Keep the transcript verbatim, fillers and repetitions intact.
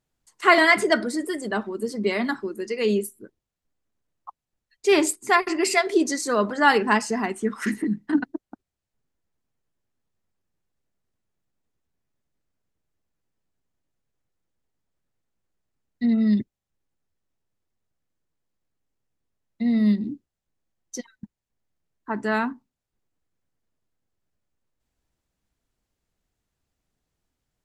他原来剃的不是自己的胡子，是别人的胡子，这个意思。这也算是个生僻知识，我不知道理发师还剃胡子。嗯嗯，这好的。